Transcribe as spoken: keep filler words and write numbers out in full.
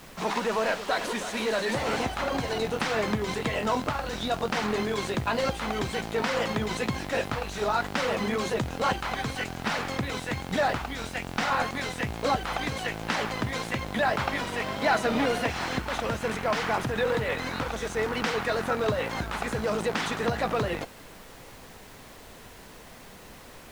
Beaucoup de våra tax fusila du nej Meningen to tvoje music je jenom pár lidí a potom je music a nejlepší music je moje music krev nejžilách to je music life music life music graj music hard music life music life music graj music já jsem music tohle jsem říkal ukám z té diliny protože se jim líbily Kelly Family vždycky jsem měl hrozně píči tyhle kapely